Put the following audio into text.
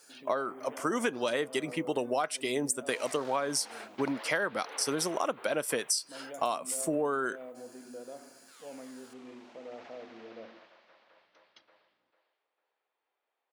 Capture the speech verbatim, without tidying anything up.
are a proven way of getting people to watch games that they otherwise wouldn't care about. So there's a lot of benefits uh, for